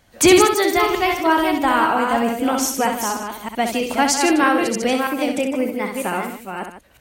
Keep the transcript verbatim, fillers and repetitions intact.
Dim ond yn dechrau chwarae'n dda oedd yr wythnos diwethaf, felly'r cwestiwn mawr yw beth fydd yn digwydd nesaf.